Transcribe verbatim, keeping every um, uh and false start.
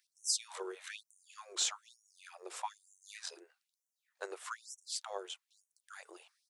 silvery faint young serenely on the fire horizon, and the freeze the stars brightly.